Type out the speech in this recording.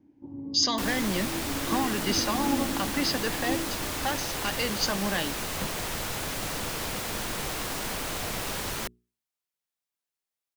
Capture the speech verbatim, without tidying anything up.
Sans règne, quand le décembre, après sa défaite, passe à El Samouraï.